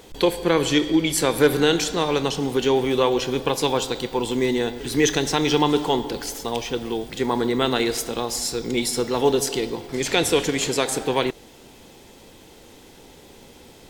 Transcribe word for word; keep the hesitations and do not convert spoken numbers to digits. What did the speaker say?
To wprawdzie ulica wewnętrzna, ale naszemu wydziałowi udało się wypracować takie porozumienie z mieszkańcami, że mamy kontekst na osiedlu, gdzie mamy Niemena, jest teraz miejsce dla Wodeckiego. Mieszkańcy oczywiście zaakceptowali.